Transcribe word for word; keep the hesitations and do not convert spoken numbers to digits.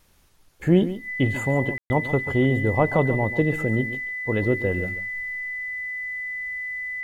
Puis il fonde une entreprise de raccordement téléphonique pour les hôtels.